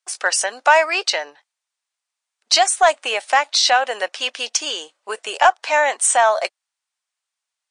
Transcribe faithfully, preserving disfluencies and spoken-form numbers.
person by region. Just like the effect showed in the P P T, with the up parent cell